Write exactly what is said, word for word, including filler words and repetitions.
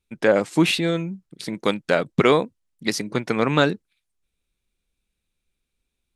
cincuenta Fusion, cincuenta Pro y el cincuenta normal.